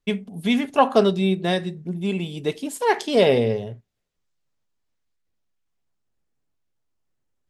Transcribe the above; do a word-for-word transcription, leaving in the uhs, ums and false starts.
Tipo, vive trocando de, né, de, de líder. Quem será que é?